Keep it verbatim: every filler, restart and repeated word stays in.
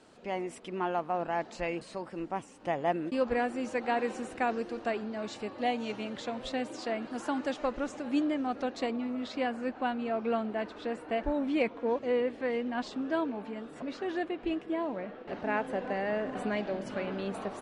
Piański malował raczej suchym pastelem. I obrazy i zegary zyskały tutaj inne oświetlenie, większą przestrzeń. No są też po prostu w innym otoczeniu niż ja zwykłam je oglądać przez te pół wieku w naszym domu, więc myślę, że wypiękniały. Te prace te znajdą swoje miejsce w